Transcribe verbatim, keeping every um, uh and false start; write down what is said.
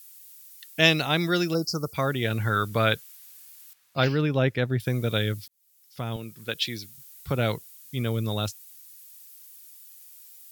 And I'm really late to the party on her, but I really like everything that I have found that she's put out, you know, in the last